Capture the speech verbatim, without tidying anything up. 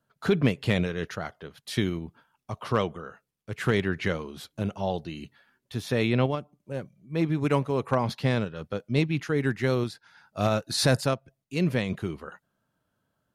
could make Canada attractive to a Kroger, a Trader Joe's, an Aldi, to say, you know what, maybe we don't go across Canada, but maybe Trader Joe's uh, sets up in Vancouver.